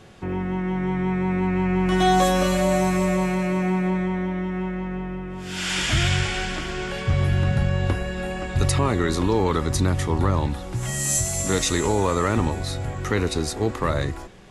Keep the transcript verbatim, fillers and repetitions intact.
The tiger is lord of its natural realm. Virtually all other animals, predators or prey,